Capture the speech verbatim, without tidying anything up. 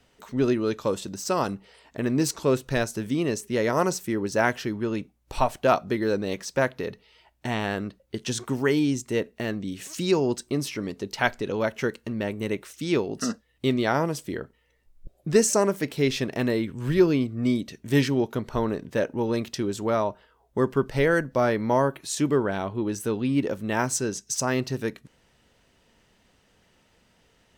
really, really close to the sun. And in this close pass to Venus, the ionosphere was actually really puffed up, bigger than they expected. And it just grazed it, and the field instrument detected electric and magnetic fields hmm. in the ionosphere. This sonification and a really neat visual component that we'll link to as well were prepared by Mark Subarow, who is the lead of NASA's scientific